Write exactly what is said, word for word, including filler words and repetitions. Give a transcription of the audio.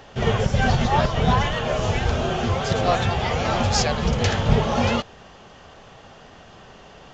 Just send it to me.